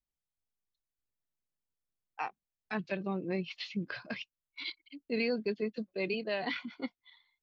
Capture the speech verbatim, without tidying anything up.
Ah, ah, perdón, me dijiste cinco. Te digo que soy súper ida.